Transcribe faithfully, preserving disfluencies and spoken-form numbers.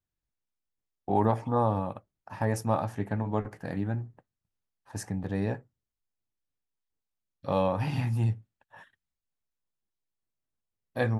ورحنا حاجة اسمها أفريكانو بارك تقريبا في اسكندرية. اه يعني